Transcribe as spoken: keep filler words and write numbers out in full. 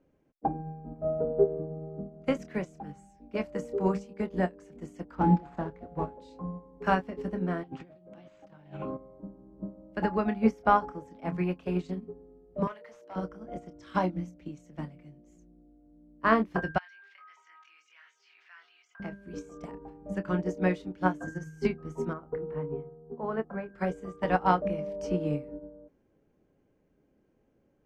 This Christmas, give the sporty good looks of the Seconde Circuit watch, perfect for the man driven by style. For the woman who sparkles at every occasion, Monica Sparkle is a timeless piece of elegance. And for the budding fitness enthusiast who values every step, Seconde's Motion Plus is a super smart companion, all at great prices that are our gift to you.